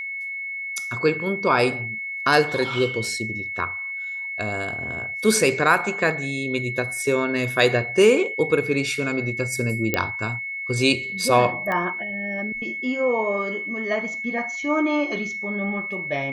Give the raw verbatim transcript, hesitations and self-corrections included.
a quel punto hai altre due possibilità. Uh, tu sei pratica di meditazione fai da te o preferisci una meditazione guidata? Così so. Guarda, ehm, io la respirazione rispondo molto bene.